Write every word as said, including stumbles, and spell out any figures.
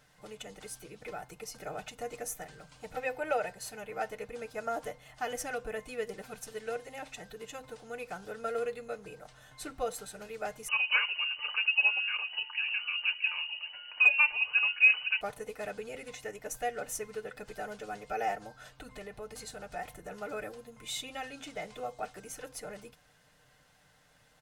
con i centri estivi privati che si trova a Città di Castello. È proprio a quell'ora che sono arrivate le prime chiamate alle sale operative delle forze dell'ordine al centodiciotto comunicando il malore di un bambino. Sul posto sono arrivati parte dei carabinieri di Città di Castello al seguito del capitano Giovanni Palermo. Tutte le ipotesi sono aperte, dal malore avuto in piscina all'incidente o a qualche distrazione di